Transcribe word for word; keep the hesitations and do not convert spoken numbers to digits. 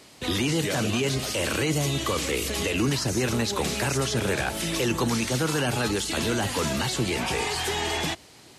Líder también Herrera en COPE, de lunes a viernes con Carlos Herrera, el comunicador de la radio española con más oyentes.